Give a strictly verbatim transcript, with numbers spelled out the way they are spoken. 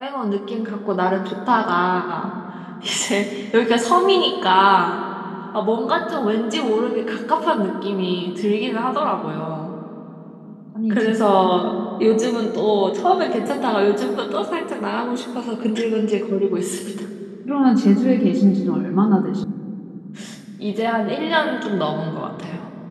맹어 느낌 갖고 나름 좋다가 이제 여기가 섬이니까 아 뭔가 좀 왠지 모르게 갑갑한 느낌이 들기는 하더라고요. 아니 그래서 진짜 요즘은 또 처음엔 괜찮다가 요즘은 또 살짝 나가고 싶어서 근질근질 거리고 있습니다. 그러면 제주에 계신 지는 얼마나 되신 이제 한 일 년 좀 넘은 것 같아요.